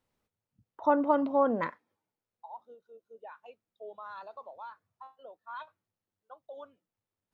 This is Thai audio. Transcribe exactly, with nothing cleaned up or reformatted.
พ่น ๆ ๆ น่ะ อ๋อ คือ คือ คืออยากให้โทรมา แล้วก็บอกว่า ฮัลโหลครับ น้องตุล